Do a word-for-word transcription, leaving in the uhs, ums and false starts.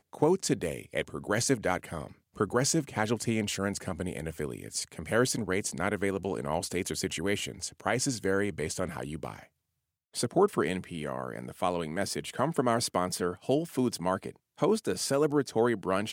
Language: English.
Quote today at Progressive dot com. Progressive Casualty Insurance Company and Affiliates. Comparison rates not available in all states or situations. Prices vary based on how you buy. Support for N P R and the following message come from our sponsor, Whole Foods Market. Host a celebratory brunch